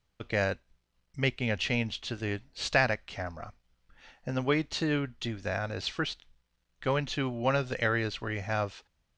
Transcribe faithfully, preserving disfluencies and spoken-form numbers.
look at making a change to the static camera. And the way to do that is first go into one of the areas where you have